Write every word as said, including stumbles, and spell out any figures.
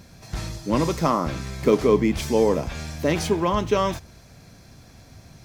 One of a kind, Cocoa Beach, Florida. Thanks for Ron John